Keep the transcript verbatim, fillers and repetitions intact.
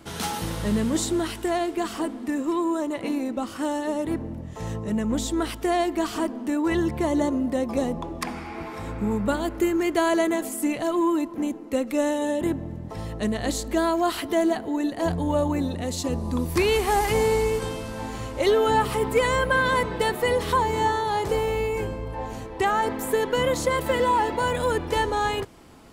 أنا مش محتاجة حد، هو أنا إيه بحارب؟ أنا مش محتاجة حد والكلام ده جد، وبعتمد على نفسي قوتني التجارب. أنا أشجع واحدة لأ والأقوى والأشد، وفيها إيه؟ الواحد ياما عدى في الحياة عليه، تعب صبر شاف العبر قدام عينيه.